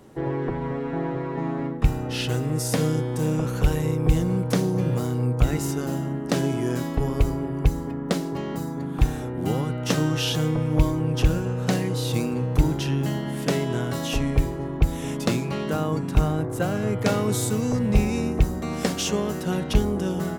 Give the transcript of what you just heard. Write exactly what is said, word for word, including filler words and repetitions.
深色的海面布满白色的月光，我出神望着海星不知飞哪去，听到他在告诉你说他真的